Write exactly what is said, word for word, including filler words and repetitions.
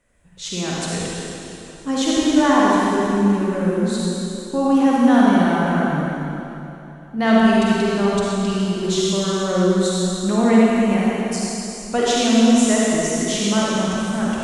She answered, I should be glad if you would bring me a rose, for we have none in our garden. Now Beauty did not indeed wish for a rose, nor anything else, but she only said this that she might not